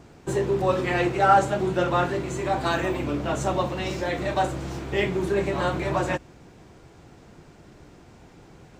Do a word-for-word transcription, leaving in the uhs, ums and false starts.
से तू बोल के आई थी, आज तक उस दरबार से किसी का कार्य नहीं बनता, सब अपने ही बैठे बस एक दूसरे के नाम के बस